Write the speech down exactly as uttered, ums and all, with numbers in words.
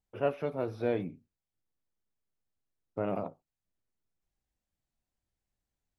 مش عارف شاطها ازاي. فانا